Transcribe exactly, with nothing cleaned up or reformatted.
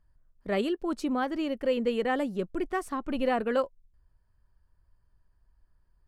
ரயில் பூச்சி மாதிரி இருக்கற இந்த இறால எப்படித்தான் சாப்பிடுகிறார்களோ